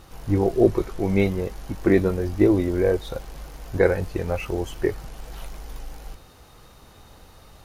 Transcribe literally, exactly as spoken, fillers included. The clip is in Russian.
Его опыт, умения и преданность делу являются гарантией нашего успеха.